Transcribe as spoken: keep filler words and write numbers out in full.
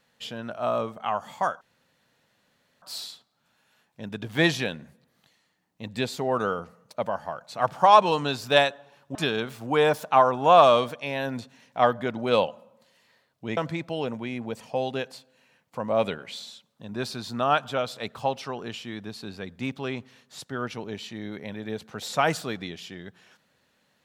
of our hearts and the division and disorder of our hearts. Our problem is that we with our love and our goodwill. We some people and we withhold it from others. And this is not just a cultural issue, this is a deeply spiritual issue, and it is precisely the issue